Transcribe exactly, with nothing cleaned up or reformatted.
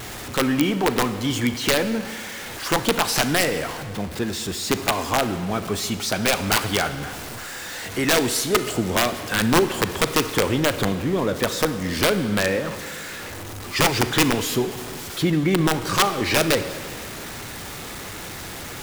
École libre dans le dix-huitième, flanquée par sa mère, dont elle se séparera le moins possible, sa mère Marianne. Et là aussi, elle trouvera un autre protecteur inattendu en la personne du jeune maire, Georges Clemenceau, qui ne lui manquera jamais.